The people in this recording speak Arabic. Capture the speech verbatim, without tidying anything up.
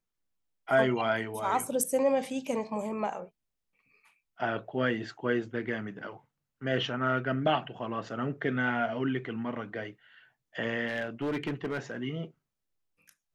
ايوه ايوه في عصر ايوه. السينما فيه كانت مهمة قوي. آه كويس كويس، ده جامد أوي. ماشي، أنا جمعته خلاص، أنا ممكن أقول لك المرة الجاية. آه دورك أنت بقى اسأليني.